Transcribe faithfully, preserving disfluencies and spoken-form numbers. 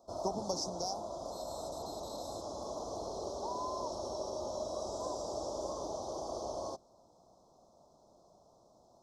Topun başında.